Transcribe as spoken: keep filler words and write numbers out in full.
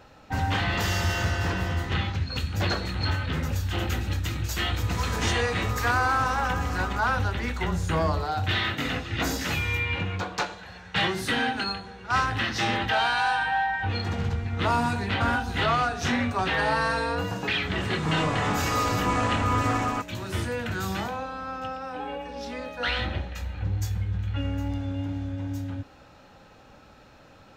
Quando chego em casa, nada me consola. Você não acredita. Lágrimas nos olhos de cortar. Você não acredita.